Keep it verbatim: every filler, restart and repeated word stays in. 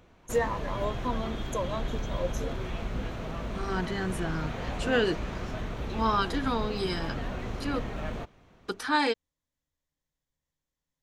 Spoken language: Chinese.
这样，然后他们走上去调解。啊，这样子啊，就是哇，这种也就不太